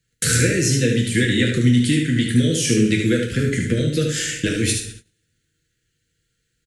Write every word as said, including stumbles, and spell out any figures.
Très inhabituel hier, communiqué publiquement sur une découverte préoccupante. La Russie